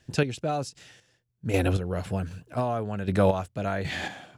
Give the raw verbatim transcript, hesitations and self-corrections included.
Tell your spouse, man, it was a rough one. Oh, I wanted to go off, but I